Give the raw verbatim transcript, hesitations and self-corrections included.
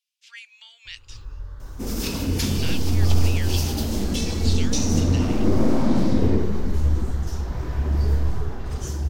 every moment. Not here twenty years ago. It started today.